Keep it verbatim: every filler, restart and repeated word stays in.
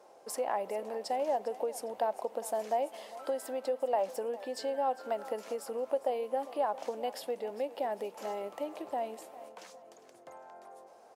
उसे आइडिया मिल जाए। अगर कोई सूट आपको पसंद आए तो इस वीडियो को लाइक ज़रूर कीजिएगा और कमेंट करके ज़रूर बताइएगा कि आपको नेक्स्ट वीडियो में क्या देखना है। Thank you guys.